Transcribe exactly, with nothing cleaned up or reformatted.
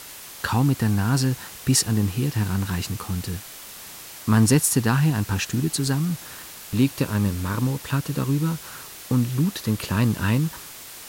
kaum mit der Nase bis an den Herd heranreichen konnte. Man setzte daher ein paar Stühle zusammen, legte eine Marmorplatte darüber und lud den Kleinen ein,